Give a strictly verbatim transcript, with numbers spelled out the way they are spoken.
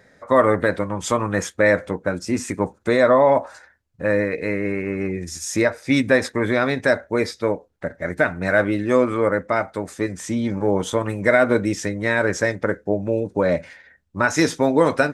D'accordo, ripeto, non sono un esperto calcistico, però eh, eh, si affida esclusivamente a questo, per carità, meraviglioso reparto offensivo, sono in grado di segnare sempre e comunque, ma si espongono tanti